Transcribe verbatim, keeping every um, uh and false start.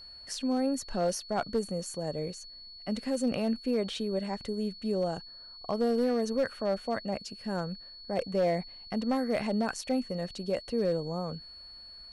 Next morning's post brought business letters, and Cousin Anne feared she would have to leave Beulah, although there was work for a fortnight to come, right there, and Margaret had not strength enough to get through it alone.